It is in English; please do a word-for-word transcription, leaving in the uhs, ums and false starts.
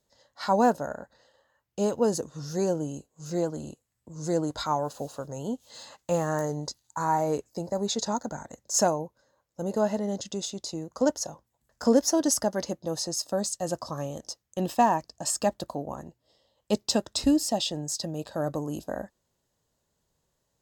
However, it was really, really, really powerful for me. And I think that we should talk about it. So let me go ahead and introduce you to Calypso. Calypso discovered hypnosis first as a client, in fact, a skeptical one. It took two sessions to make her a believer.